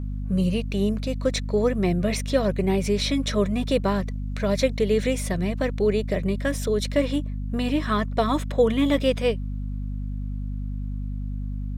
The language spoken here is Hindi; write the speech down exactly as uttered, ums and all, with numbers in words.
मेरी टीम के कुछ कोर मेंबर्स की ऑर्गेनाइज़ेशन छोड़ने के बाद प्रोजेक्ट डिलीवरी समय पर पूरी करने का सोचकर ही मेरे हाथ पाँव फूलने लगे थे।